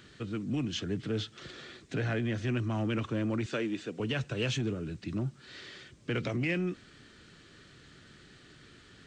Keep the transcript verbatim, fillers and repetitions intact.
Entonces, bueno, se lee tres, tres alineaciones más o menos que memoriza y dice, pues ya está, ya soy del Atleti, ¿no? Pero también